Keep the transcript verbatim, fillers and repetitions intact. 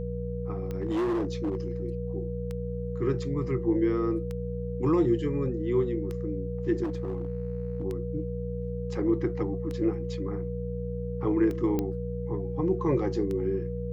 아, 이혼한 친구들도 있고, 그런 친구들 보면 물론 요즘은 이혼이 무슨 예전처럼 뭐 잘못됐다고 보지는 않지만 아무래도 어, 화목한 가정을